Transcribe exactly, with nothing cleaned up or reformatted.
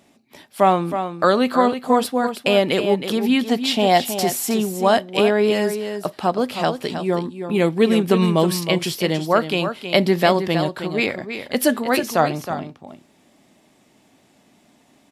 from, from early, early coursework, coursework, and it will and give it will you give the you chance, chance to see, to see what areas, areas of public health that you're, that you're you know, really, you know, really the most the interested, interested in working, in working and developing, and developing a, career. a career. It's a great, it's a great starting, starting point. point.